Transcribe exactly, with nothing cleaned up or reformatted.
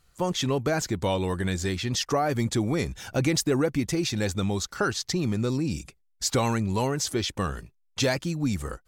functional basketball organization striving to win against their reputation as the most cursed team in the league. Starring Lawrence Fishburne, Jackie Weaver,